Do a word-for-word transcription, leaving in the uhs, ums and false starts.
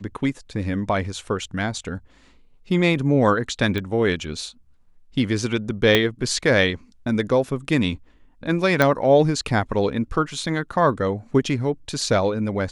bequeathed to him by his first master, he made more extended voyages. He visited the Bay of Biscay and the Gulf of Guinea, and laid out all his capital in purchasing a cargo which he hoped to sell in the West